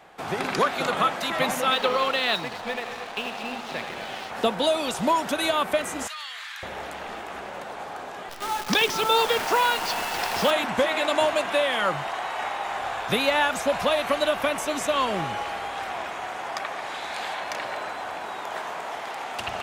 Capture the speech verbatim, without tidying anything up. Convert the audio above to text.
Working the puck deep inside their own end. six minutes, eighteen seconds. The Blues move to the offensive zone. Makes a move in front. Played big in the moment there. The Avs will play it from the defensive zone.